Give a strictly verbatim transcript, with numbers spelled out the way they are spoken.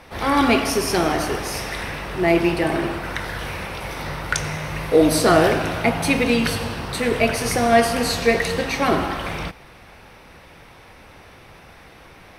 Arm exercises may be done. Also, activities to exercise and stretch the trunk.